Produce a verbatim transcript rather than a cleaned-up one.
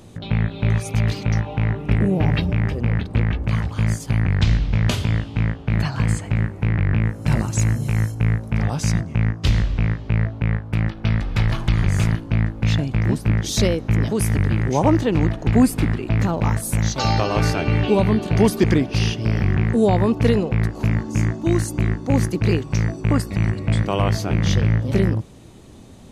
Pasti priču u ovom trenutku talasanje. Talasanje. Talasanje. Talasanje. Šetnja. Šetnja. Pusti priču. U ovom trenutku. Pusti priču. Talasanje. Talasanje. U ovom trenutku. Pusti priču. U ovom trenutku. Pusti. Pusti priču. Pusti priču. Talasanje. Šetnja. Trenutku.